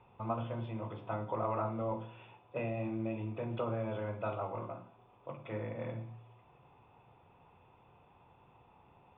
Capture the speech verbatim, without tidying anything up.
al margen, sino que están colaborando en el intento de reventar la huelga. Porque